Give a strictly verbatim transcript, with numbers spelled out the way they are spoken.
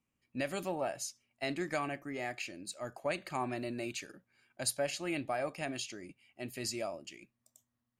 Nevertheless, endergonic reactions are quite common in nature, especially in biochemistry and physiology.